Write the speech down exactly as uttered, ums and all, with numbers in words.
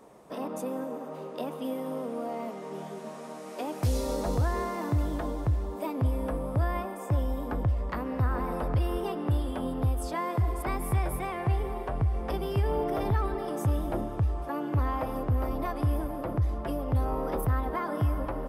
Where to if you were me? If you were me, then you would see I'm not being mean, it's just necessary. If you could only see from my point of view, you know it's not about you.